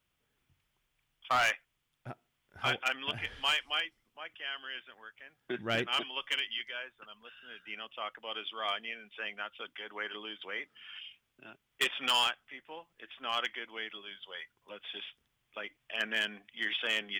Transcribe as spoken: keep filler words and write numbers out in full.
Hi. Uh, I, I'm looking. My, my my camera isn't working. Right. And I'm looking at you guys, and I'm listening to Dino talk about his raw onion and saying that's a good way to lose weight. Uh, it's not, people. It's not a good way to lose weight. Let's just like. And then you're saying you